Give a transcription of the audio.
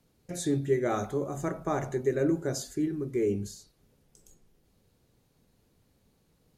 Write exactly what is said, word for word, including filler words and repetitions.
Terzo impiegato a far parte della Lucasfilm Games.